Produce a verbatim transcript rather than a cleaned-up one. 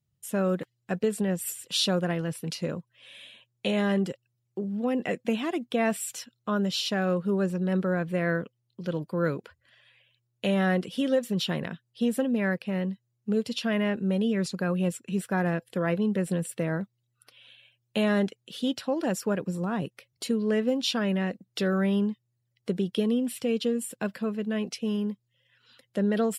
episode, a business show that I listened to. And one, they had a guest on the show who was a member of their little group. And he lives in China. He's an American, moved to China many years ago. He has, he's got a thriving business there. And he told us what it was like to live in China during the beginning stages of COVID nineteen, the middle